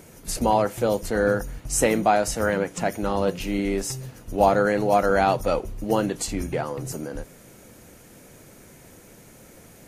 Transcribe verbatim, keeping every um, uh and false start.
smaller filter, same bioceramic technologies, water in, water out, but one to two gallons a minute.